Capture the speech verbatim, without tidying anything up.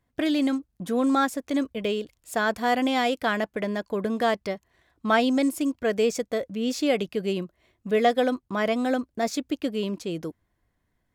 ഏപ്രിലിനും June മാസത്തിനും ഇടയിൽ സാധാരണയായി കാണപ്പെടുന്ന കൊടുങ്കാറ്റ് മൈമൻസിംഗ് പ്രദേശത്ത് വീശിയടിക്കുകയും വിളകളും മരങ്ങളും നശിപ്പിക്കുകയും ചെയ്തു.